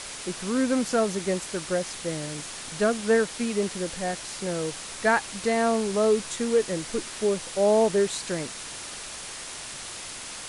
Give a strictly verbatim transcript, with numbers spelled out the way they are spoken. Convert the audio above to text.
They threw themselves against their breastbands, dug their feet into the packed snow, got down low to it, and put forth all their strength.